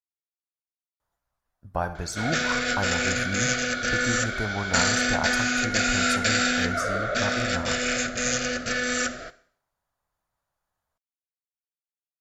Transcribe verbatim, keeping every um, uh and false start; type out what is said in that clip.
Beim Besuch einer Revue begegnet dem Monarch der attraktiven Tänzerin Elsie Marina.